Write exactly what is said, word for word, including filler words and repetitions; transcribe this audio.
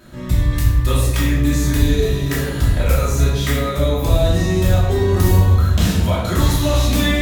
Тоски свіє, розочарування урок, вокруг сплошний